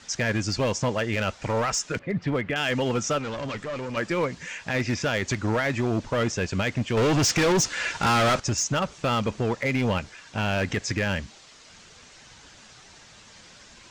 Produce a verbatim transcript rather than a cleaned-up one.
skaters as well. It's not like you're going to thrust them into a game all of a sudden, like, oh my god, what am I doing? As you say, it's a gradual process of making sure all the skills are up to snuff uh, before anyone uh, gets a game.